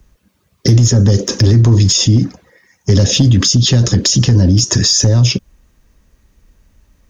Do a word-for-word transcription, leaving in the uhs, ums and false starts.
Elisabeth Lebovici est la fille du psychiatre et psychanalyste Serge